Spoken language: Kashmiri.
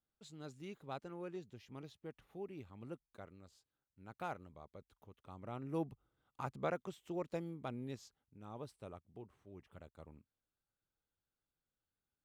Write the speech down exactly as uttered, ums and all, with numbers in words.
نزدیٖک واتن وٲلِس دُشمنس پیٚٹھ فوری حملہٕ کرنس نکارنہٕ باپتھ کھوٚت کامران لوٚب، اتھ برعکس ژور تٔمۍ پنٛنِس ناوس تل اکھ بوٚڑ فوج کھڑا کرُن۔